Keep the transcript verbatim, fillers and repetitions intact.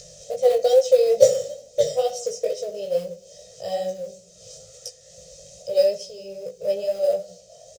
we kind of gone through the cost of spiritual healing. Um, you know, if you, when you're